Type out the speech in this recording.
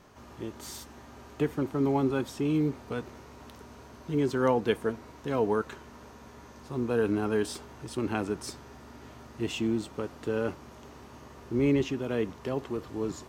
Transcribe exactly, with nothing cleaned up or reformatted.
It's different from the ones I've seen, but the thing is they're all different. They all work. Some better than others. This one has its issues, but uh, the main issue that I dealt with was